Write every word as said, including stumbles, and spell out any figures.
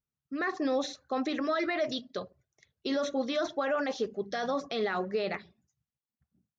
Magnus confirmó el veredicto, y los judíos fueron ejecutados en la hoguera.